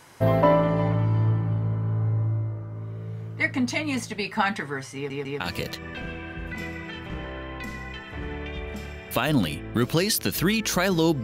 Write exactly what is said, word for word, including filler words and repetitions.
There continues to be controversy. Socket. Finally, replace the three tri-lobe